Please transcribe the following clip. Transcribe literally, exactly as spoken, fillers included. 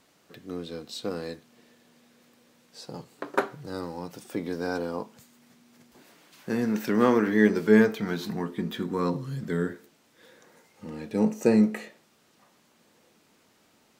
It goes outside. So now I'll have to figure that out. And the thermometer here in the bathroom isn't working too well either. I don't think